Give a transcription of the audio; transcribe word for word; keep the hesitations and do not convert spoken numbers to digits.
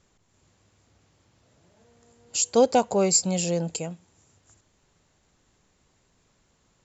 что такое снежинки